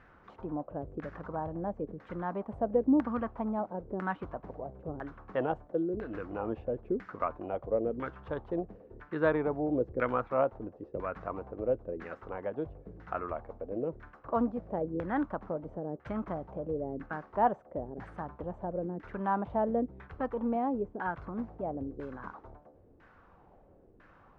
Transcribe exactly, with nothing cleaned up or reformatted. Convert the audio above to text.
ዲሞክራሲ በተግባርና ሴቶችና ቤተሰብ ደግሞ በሁለተኛው አጋማሽ ይጠብቋቸዋል። ጤና ይስጥልን እንደምናመሻችሁ ክቡራትና ክቡራን አድማጮቻችን የዛሬ ረቡዕ መስከረም አስራ አራት ሁለት ሺህ ሰባት ዓመተ ምህረት ተረኛ አስተናጋጆች አሉላ ከበደና ቆንጂት ታየነን ከፕሮዲዩሰራችን ከቴሌላይን ባክ ጋር እስከ አራት ሰዓት ድረስ አብረናችሁ እናመሻለን። በቅድሚያ የሰዓቱን የዓለም ዜና